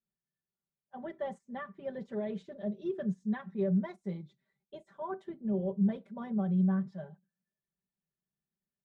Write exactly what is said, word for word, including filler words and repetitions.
And with their snappy alliteration and even snappier message, it's hard to ignore "Make My Money Matter."